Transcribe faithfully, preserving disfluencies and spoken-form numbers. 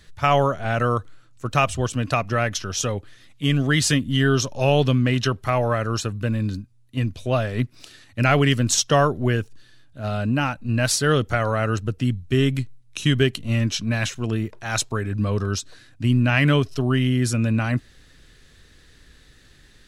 power adder for Top Sportsman, Top Dragster. So in recent years, all the major power adders have been in in play. And I would even start with uh, not necessarily power adders, but the big cubic inch naturally aspirated motors, the nine oh threes and the nine